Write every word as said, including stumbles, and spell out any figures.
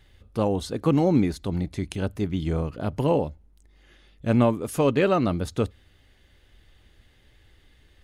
oss ekonomiskt om ni tycker att det vi gör är bra. En av fördelarna med stöd